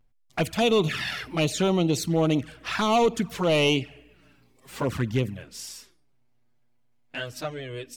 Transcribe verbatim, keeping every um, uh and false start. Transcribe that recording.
I've titled my sermon this morning, How to Pray for Forgiveness. And some of you